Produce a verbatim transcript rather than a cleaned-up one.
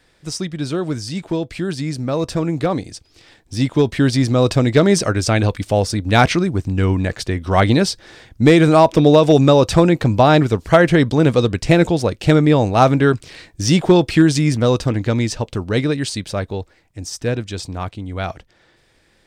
The Sleep You Deserve with ZzzQuil Pure Z's Melatonin Gummies. ZzzQuil Pure Z's Melatonin Gummies are designed to help you fall asleep naturally with no next day grogginess. Made with an optimal level of melatonin combined with a proprietary blend of other botanicals like chamomile and lavender, ZzzQuil Pure Z's Melatonin Gummies help to regulate your sleep cycle instead of just knocking you out.